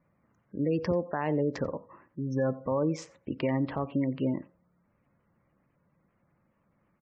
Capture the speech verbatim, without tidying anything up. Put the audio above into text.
Little by little, the boys began talking again.